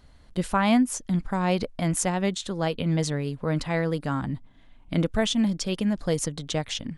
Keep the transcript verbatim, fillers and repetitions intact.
Defiance and pride and savage delight in misery were entirely gone, and depression had taken the place of dejection.